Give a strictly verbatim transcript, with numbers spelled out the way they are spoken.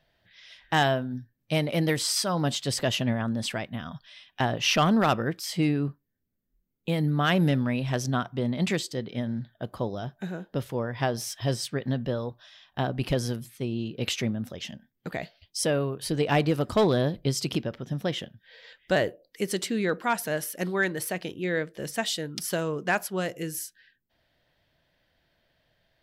Um, and, and there's so much discussion around this right now. Uh, Sean Roberts, who in my memory has not been interested in a COLA uh-huh. before, has, has written a bill uh, because of the extreme inflation. Okay. So, so the idea of a COLA is to keep up with inflation. But it's a two-year process, and we're in the second year of the session. So that's what is